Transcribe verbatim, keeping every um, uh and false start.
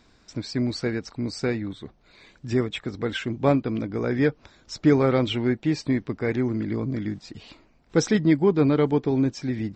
всему Советскому Союзу. Девочка с большим бантом на голове спела оранжевую песню и покорила миллионы людей. В последние годы она работала на телевидении.